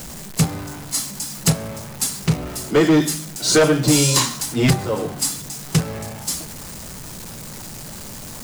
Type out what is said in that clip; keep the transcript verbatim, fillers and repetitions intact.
maybe seventeen years old.